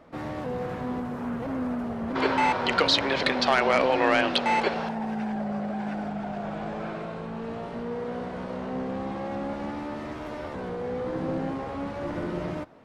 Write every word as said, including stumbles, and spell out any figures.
You've got significant tyre wear all around.